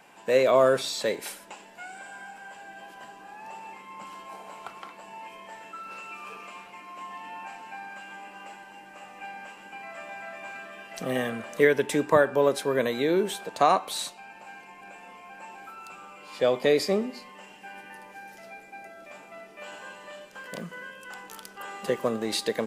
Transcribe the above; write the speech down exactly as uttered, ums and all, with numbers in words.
They are safe. And here are the two-part bullets we're going to use, the tops, shell casings. Okay. Take one of these, stick them